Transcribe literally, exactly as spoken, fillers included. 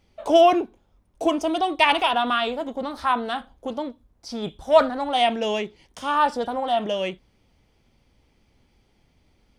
คุณคุณฉันไม่ต้องการหน้ากากอนามัยถ้าคุณต้องทำนะคุณต้องฉีดพ่นทั้งโรงแรมเลยฆ่าเชื้อทั้งโรงแรมเลย